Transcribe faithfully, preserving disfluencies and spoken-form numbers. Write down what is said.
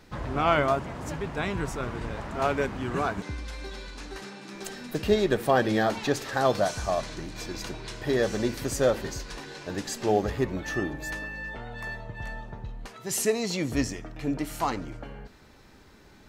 No, uh, it's a bit dangerous over there. No, that, you're right. The key to finding out just how that heart beats is to peer beneath the surface and explore the hidden truths. The cities you visit can define you.